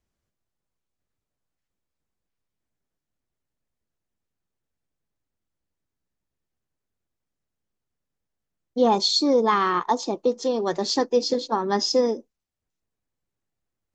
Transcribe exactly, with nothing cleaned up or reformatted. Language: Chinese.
也是啦，而且毕竟我的设定是说我们是